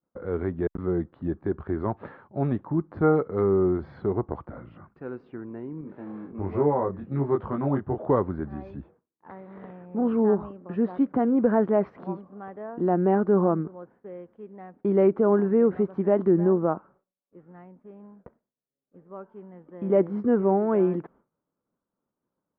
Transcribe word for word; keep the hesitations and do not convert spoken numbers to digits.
Regev qui était présent. On écoute euh, ce reportage. Tell us your name and Bonjour, dites-nous votre nom et pourquoi vous êtes ici. Bonjour, je suis Tammy Brazlavsky, la mère de Rome. Il a été enlevé au festival de Nova. Il a dix-neuf ans et il